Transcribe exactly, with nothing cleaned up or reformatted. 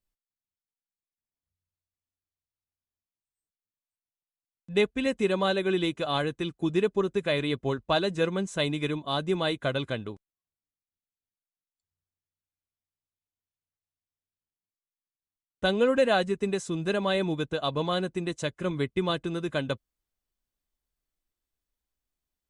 ഡെപ്പിലെ തിരമാലകളിലേക്ക് ആഴത്തിൽ കുതിരപ്പുറത്ത് കയറിയപ്പോൾ പല ജർമ്മൻ സൈനികരും ആദ്യമായി കടൽ കണ്ടു. തങ്ങളുടെ രാജ്യത്തിന്റെ സുന്ദരമായ മുഖത്ത് അപമാനത്തിന്റെ ചക്രം വെട്ടിമാറ്റുന്നത് കണ്ട